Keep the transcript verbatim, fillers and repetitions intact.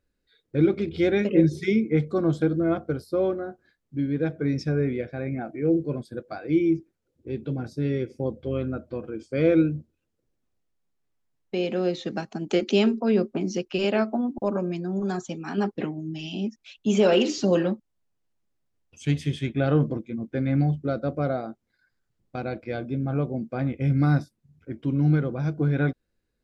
Él lo que quiere en Sí. sí es conocer nuevas personas, vivir la experiencia de viajar en avión, conocer París, eh, tomarse fotos en la Torre Eiffel. Pero eso es bastante tiempo. Yo pensé que era como por lo menos una semana, pero un mes. Y se va a ir solo. Sí, sí, sí, claro, porque no tenemos plata para, para que alguien más lo acompañe. Es más, eh, tu número, vas a coger al